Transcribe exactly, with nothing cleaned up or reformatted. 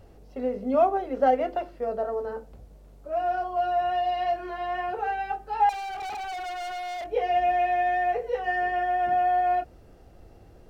Селезнева Елизавета Федоровна.